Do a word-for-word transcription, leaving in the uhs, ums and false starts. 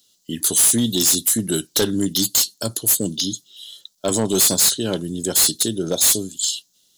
Il poursuit des études talmudiques approfondies avant de s'inscrire à l'université de Varsovie.